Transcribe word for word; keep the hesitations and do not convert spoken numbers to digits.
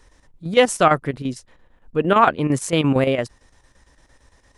Yes, Socrates, but not in the same way as